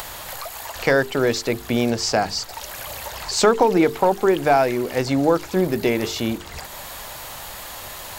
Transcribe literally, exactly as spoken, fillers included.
characteristic being assessed. Circle the appropriate value as you work through the datasheet